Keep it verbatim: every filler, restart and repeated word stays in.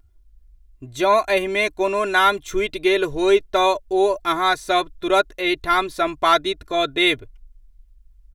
जँ एहिमे कोनो नाम छुटि गेल होय तँ ओ अहाँसभ तुरत एहिठाम सम्पादित कऽ देब।